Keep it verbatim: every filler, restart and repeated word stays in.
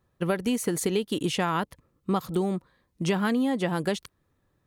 وردی سلسلے کی اشاعت مخدوم جہانیاں جہاں گشت